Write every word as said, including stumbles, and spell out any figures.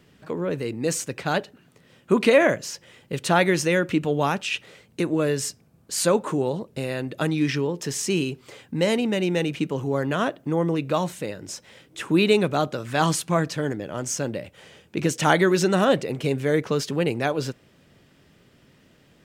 McIlroy, they missed the cut. Who cares? If Tiger's there, people watch. It was so cool and unusual to see many, many, many people who are not normally golf fans tweeting about the Valspar tournament on Sunday because Tiger was in the hunt and came very close to winning. That was a